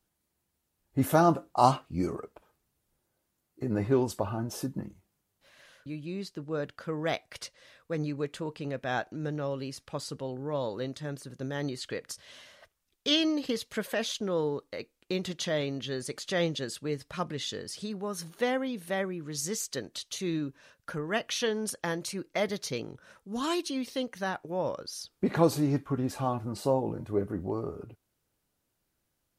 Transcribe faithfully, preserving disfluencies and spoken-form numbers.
He found a Europe in the hills behind Sydney. You used the word correct when you were talking about Manoli's possible role in terms of the manuscripts. In his professional interchanges, exchanges with publishers, he was very, very resistant to corrections and to editing. Why do you think that was? Because he had put his heart and soul into every word.